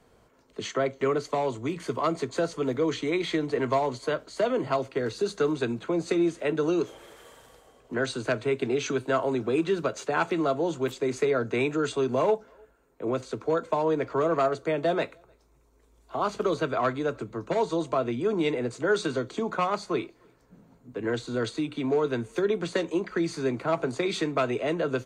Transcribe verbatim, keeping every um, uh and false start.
The strike notice follows weeks of unsuccessful negotiations and involves se- seven healthcare systems in the Twin Cities and Duluth. Nurses have taken issue with not only wages, but staffing levels, which they say are dangerously low, and with support following the coronavirus pandemic. Hospitals have argued that the proposals by the union and its nurses are too costly. The nurses are seeking more than thirty percent increases in compensation by the end of the